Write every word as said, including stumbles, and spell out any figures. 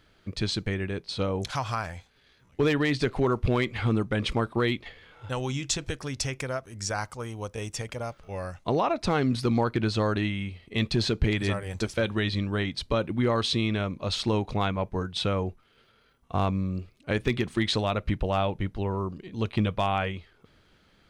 anticipated it. So how high? Well, they raised a quarter point on their benchmark rate. Now, will you typically take it up exactly what they take it up, or a lot of times the market has already anticipated, already anticipated. the Fed raising rates, but we are seeing a, a slow climb upward. So um, I think it freaks a lot of people out. People are looking to buy